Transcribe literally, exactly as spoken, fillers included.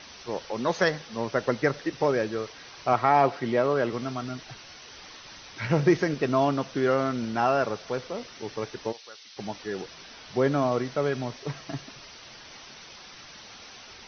o, o no sé, no, o sea, cualquier tipo de ayuda, ajá, auxiliado de alguna manera. Pero dicen que no, no obtuvieron nada de respuestas, o sea, que todo fue así como que, bueno, ahorita vemos.